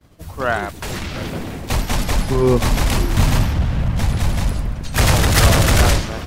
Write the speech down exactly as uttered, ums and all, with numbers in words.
Oh, crap. Ugh.